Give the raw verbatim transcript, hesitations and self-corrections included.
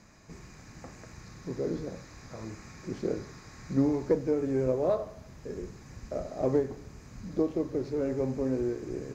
Bukan bisa. Pusat dua kantor di Sarawak, avec d'autres personnels components